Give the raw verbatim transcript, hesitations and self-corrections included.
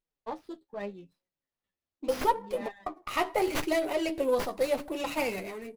الصوت كويس بالظبط. يعني. حتى الإسلام قال لك الوسطية في كل حاجة، يعني